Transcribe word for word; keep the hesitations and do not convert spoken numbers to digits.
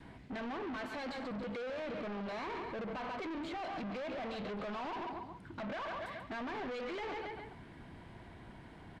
நம்ம மசாஜ் கொடுத்துட்டே இருக்கணுங்க. ஒரு பத்து நிமிஷம் இப்படியே பண்ணிட்டு இருக்கணும். அப்புறம் நம்ம ரெகுலர்